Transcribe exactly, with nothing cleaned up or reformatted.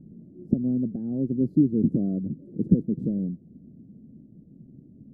Somewhere in the bowels of the Caesars Club is Chris McShane.